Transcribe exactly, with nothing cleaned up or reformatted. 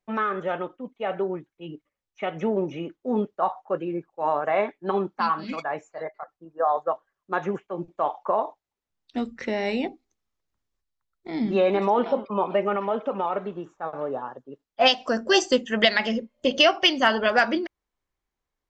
mangiano tutti adulti, ci aggiungi un tocco di liquore, non tanto Mhm. da essere fastidioso, ma giusto un tocco, Ok. Mm. viene molto, mo- vengono molto morbidi i savoiardi. Ecco, è questo il problema, che- perché ho pensato probabilmente